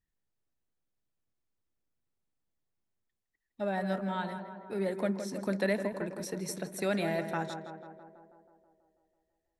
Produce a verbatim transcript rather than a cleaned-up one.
Vabbè, è normale. Poi via, Col, col telefono, con queste distrazioni è facile.